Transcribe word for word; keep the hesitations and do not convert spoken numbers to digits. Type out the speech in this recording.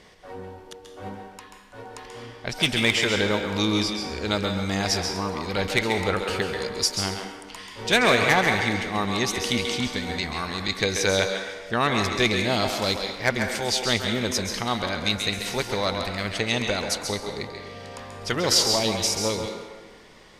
I just need to make sure that I don't lose another massive army, that I take a little better care of it this time. Generally, having a huge army is the key to keeping the army, because uh, if your army is big enough, like having full-strength units in combat means they inflict a lot of damage, they end battles quickly. It's a real sliding slope.